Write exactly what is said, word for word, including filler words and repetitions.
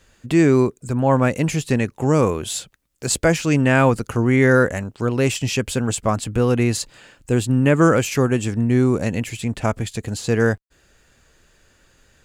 do, the more my interest in it grows. Especially now with a career and relationships and responsibilities, there's never a shortage of new and interesting topics to consider.